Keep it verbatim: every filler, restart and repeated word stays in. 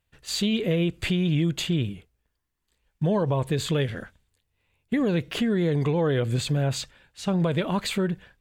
C A P U T. More about this later. Here are the Kyrie and Gloria of this Mass, sung by the Oxford